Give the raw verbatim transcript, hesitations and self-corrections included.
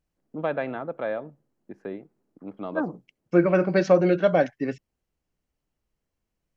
Não vai dar em nada pra ela, isso aí, no final das Não, contas. foi o que eu falei com o pessoal do meu trabalho, que teve